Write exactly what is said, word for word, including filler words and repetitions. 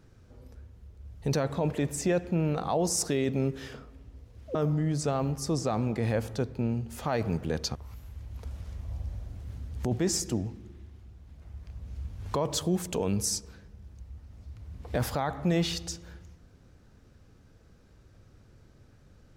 Hinter komplizierten Ausreden, mühsam zusammengehefteten Feigenblätter. Wo bist du? Gott ruft uns. Er fragt nicht,